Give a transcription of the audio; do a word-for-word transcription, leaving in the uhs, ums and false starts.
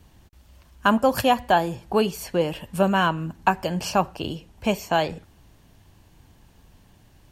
Amgylchiadau, gweithwyr, fy mam ac yn llogi, pethau.